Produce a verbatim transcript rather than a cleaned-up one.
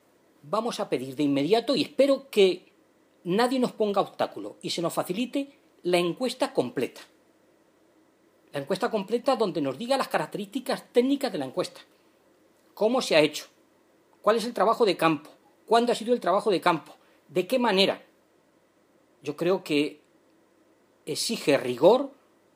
Vamos a pedir de inmediato, y espero que nadie nos ponga obstáculo y se nos facilite la encuesta completa. La encuesta completa donde nos diga las características técnicas de la encuesta. Cómo se ha hecho, cuál es el trabajo de campo, cuándo ha sido el trabajo de campo, de qué manera. Yo creo que exige rigor